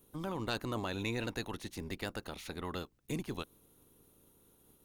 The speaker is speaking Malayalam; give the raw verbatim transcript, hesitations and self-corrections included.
ഞങ്ങൾ ഉണ്ടാക്കുന്ന മലിനീകരണത്തെക്കുറിച്ച് ചിന്തിക്കാത്ത കർഷകരോട് എനിക്ക്